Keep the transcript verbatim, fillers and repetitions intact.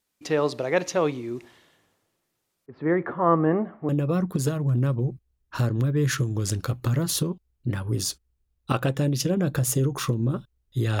details, but I got to tell you, it's very common wanabar kuzarwa nabo harumwe beshongoza nka paraso na wizo akatandikira na kaseru kushoma ya